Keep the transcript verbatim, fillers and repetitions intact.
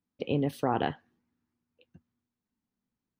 in Ephrata.